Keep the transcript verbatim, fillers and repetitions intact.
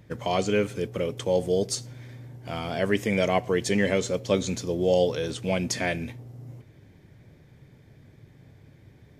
They're positive. They put out twelve volts. Uh, everything that operates in your house that plugs into the wall is one ten.